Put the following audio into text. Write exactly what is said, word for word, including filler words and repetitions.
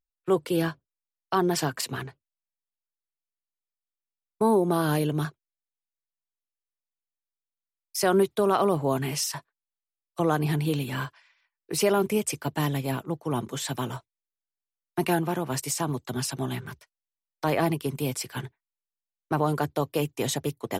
Lukija Anna Saksman. Muu maailma. Se on nyt tuolla olohuoneessa. Ollaan ihan hiljaa. Siellä on tietsikka päällä ja lukulampussa valo. Mä käyn varovasti sammuttamassa molemmat. Tai ainakin tietsikan. Mä voin katsoa keittiössä pikkutelevisiosta.